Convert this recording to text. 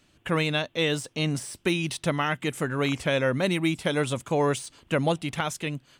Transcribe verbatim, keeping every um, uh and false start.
Karina, is in speed to market for the retailer. Many retailers, of course, they're multitasking.